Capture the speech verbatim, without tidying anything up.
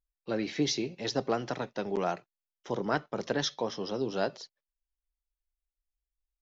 L'edifici és de planta rectangular, format per tres cossos adossats.